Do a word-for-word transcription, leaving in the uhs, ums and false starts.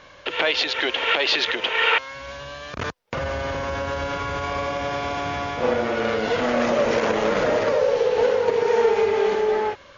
The pace is good, pace is good.